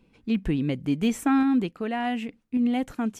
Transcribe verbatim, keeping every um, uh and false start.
Il peut y mettre des dessins, des collages, une lettre intime.